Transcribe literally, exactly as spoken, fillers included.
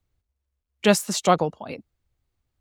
just the struggle point.